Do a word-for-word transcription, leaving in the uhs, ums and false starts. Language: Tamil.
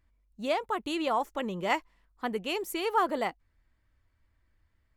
ஏன்பா டிவிய ஆஃப் பண்ணீங்க? அந்த கேம் சேவ் ஆகல.